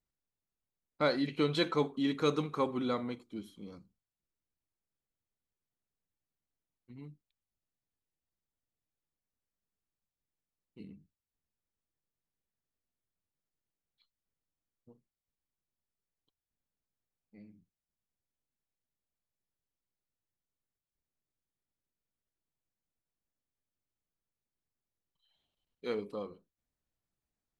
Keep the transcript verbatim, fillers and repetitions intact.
Ha, ilk önce kab- ilk adım kabullenmek diyorsun yani. Hı hı. Hı. Hı. Evet abi.